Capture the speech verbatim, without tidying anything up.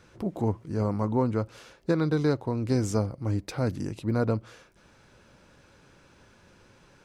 Puko ya magonjwa yanaendelea kuongeza mahitaji ya kibinadamu